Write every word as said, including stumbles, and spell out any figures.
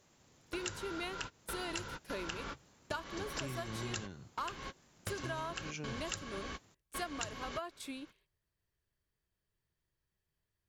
تِم چھِ مےٚ ژٲرِتھ تھٲیمٕتۍ تَتھ منٛز ہسا چھِ اکھ ژٕ درٛاکھ مےٚ ژھٕنُن ژےٚ مرحبا چھُے